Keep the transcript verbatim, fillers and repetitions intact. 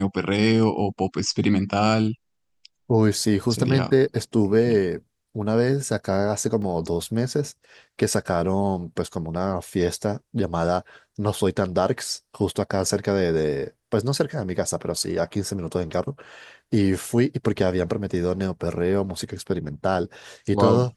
o perreo o pop experimental. Uy, sí, Sería, justamente estuve una vez acá hace como dos meses que sacaron pues como una fiesta llamada No Soy Tan Darks, justo acá cerca de, de, pues no cerca de mi casa, pero sí a quince minutos en carro. Y fui y porque habían prometido neoperreo, música experimental y wow. todo.